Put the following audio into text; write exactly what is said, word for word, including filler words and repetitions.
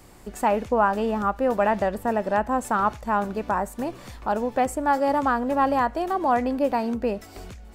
एक साइड को आ गई यहाँ पे। वो बड़ा डर सा लग रहा था, सांप था उनके पास में और वो पैसे वगैरह मांगने वाले आते हैं ना मॉर्निंग के टाइम पे,